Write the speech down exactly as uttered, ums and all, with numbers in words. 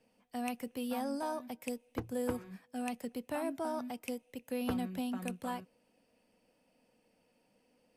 Or I could be yellow, I could be blue, or I could be purple, I could be green or pink or black.